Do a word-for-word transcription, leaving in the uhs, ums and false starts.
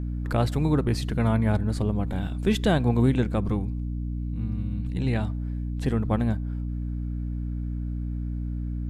Cost உங்கள் கூட பேசிகிட்டு இருக்கேன், நான் யாருன்னு சொல்ல மாட்டேன். ஃபிஷ் டேங்க் உங்கள் வீட்டில் இருக்கா ப்ரோ? இல்லையா? சரி ஒன்று பண்ணுங்கள்,